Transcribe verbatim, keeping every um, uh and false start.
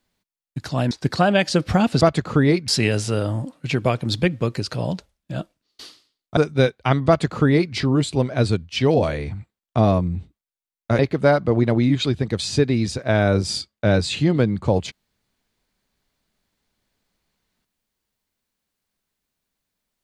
The climax, the climax of prophecy. About to create, see, as uh, Richard Bauckham's big book is called. Yeah, that, that I'm about to create Jerusalem as a joy. Um, I think of that, but we know we usually think of cities as as human culture.